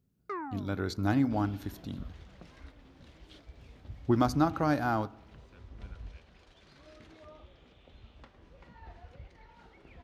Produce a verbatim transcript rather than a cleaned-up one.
in letters ninety-one fifteen. We must not cry out,